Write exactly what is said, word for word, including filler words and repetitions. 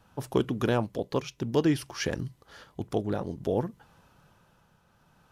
в който Греъм Потър ще бъде изкушен от по-голям отбор